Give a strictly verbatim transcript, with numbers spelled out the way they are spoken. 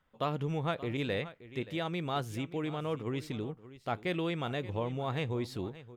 বতাহ ধুমুহা এৰিলে তেতিয়া আমি মাছ যি পৰিমাণৰ ধৰিছিলোঁ তাকে লৈ মানে ঘৰমুৱাহে হৈছোঁ